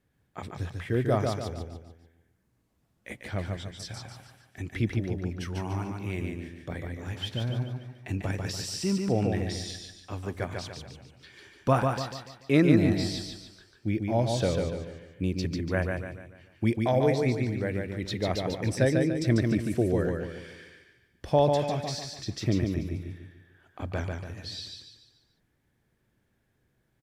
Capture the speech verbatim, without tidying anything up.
of the pure gospel, it covers itself. And people will be drawn in by your lifestyle and by the simpleness of the gospel. But in this, we also need to be ready. We always need to be ready to preach the gospel. In Second Timothy four, Paul talks to Timothy about this.